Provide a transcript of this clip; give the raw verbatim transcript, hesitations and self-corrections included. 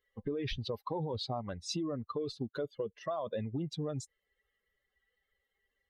Populations of coho salmon, sea run coastal cutthroat trout, and winter run